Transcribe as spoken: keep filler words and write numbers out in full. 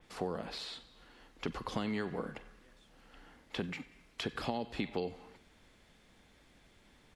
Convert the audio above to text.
for us to proclaim your word, to, to call people